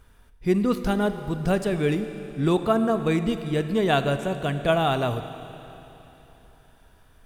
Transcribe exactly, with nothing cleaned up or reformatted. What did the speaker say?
हिंदुस्थानात बुद्धाच्या वेळी लोकांना वैदिक यज्ञयागाचा कंटाळा आला होता.